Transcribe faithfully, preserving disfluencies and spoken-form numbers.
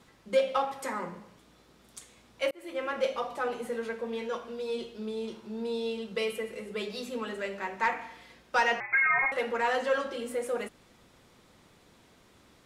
The Uptown. Este se llama The Uptown y se los recomiendo mil, mil, mil veces. Es bellísimo, les va a encantar. Para temporadas yo lo utilicé sobre